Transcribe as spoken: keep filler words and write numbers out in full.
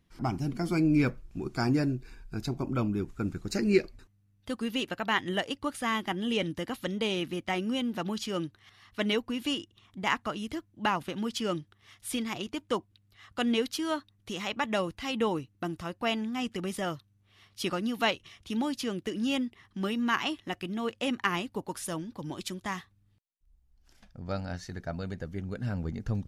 Bản thân các doanh nghiệp, mỗi cá nhân trong cộng đồng đều cần phải có trách nhiệm. Thưa quý vị và các bạn, lợi ích quốc gia gắn liền tới các vấn đề về tài nguyên và môi trường. Và nếu quý vị đã có ý thức bảo vệ môi trường, xin hãy tiếp tục. Còn nếu chưa, thì hãy bắt đầu thay đổi bằng thói quen ngay từ bây giờ. Chỉ có như vậy thì môi trường tự nhiên mới mãi là cái nôi êm ái của cuộc sống của mỗi chúng ta. Vâng, xin được cảm ơn biên tập viên Nguyễn Hằng với những thông